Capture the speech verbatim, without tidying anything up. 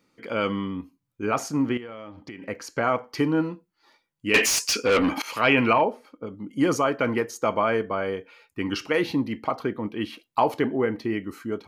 ähm, lassen wir den Expertinnen jetzt ähm, freien Lauf. Ähm, ihr seid dann jetzt dabei bei den Gesprächen, die Patrick und ich auf dem O M T geführt